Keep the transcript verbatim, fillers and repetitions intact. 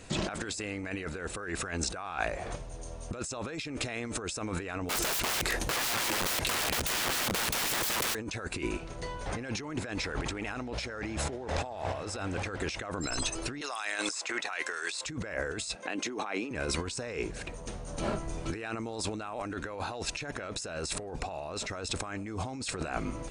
after seeing many of their furry friends die. But salvation came for some of the animals in Turkey. In a joint venture between animal charity Four Paws and the Turkish government, three lions, two tigers, two bears, and two hyenas were saved. The animals will now undergo health checkups as Four Paws tries to find new homes for them.